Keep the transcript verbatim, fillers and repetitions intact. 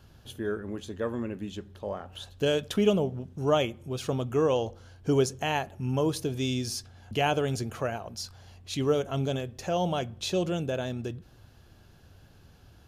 sphere in which the government of Egypt collapsed. The tweet on the right was from a girl who was at most of these gatherings and crowds. She wrote, "I'm going to tell my children that I'm the